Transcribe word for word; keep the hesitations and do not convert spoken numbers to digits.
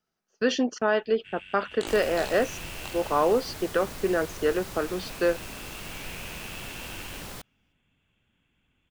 Zwischenzeitlich verpachtete er es, woraus jedoch finanzielle Verluste